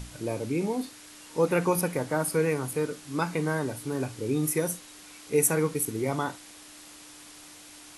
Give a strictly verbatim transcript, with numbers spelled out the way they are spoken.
la hervimos. Otra cosa que acá suelen hacer más que nada en la zona de las provincias es algo que se le llama